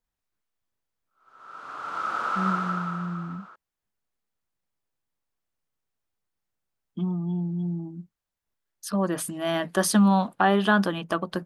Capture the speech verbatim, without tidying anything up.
うーん。うんうんうん。そうですね。私もアイルランドに行ったこと